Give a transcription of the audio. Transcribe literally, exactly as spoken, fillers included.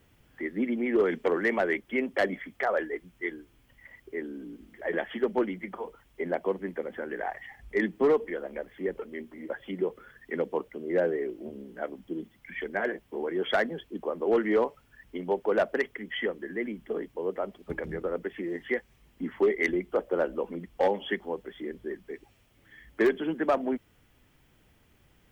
dirimido el problema de quién calificaba el, el, el, el asilo político en la Corte Internacional de la Haya. El propio Adán García también pidió asilo en oportunidad de una ruptura institucional por varios años, y cuando volvió invocó la prescripción del delito y por lo tanto fue candidato a la presidencia y fue electo hasta el dos mil once como presidente del Perú. Pero esto es un tema muy